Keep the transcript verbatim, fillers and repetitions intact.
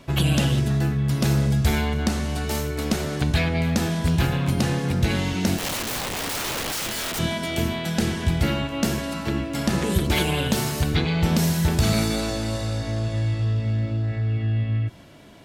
Game. The game.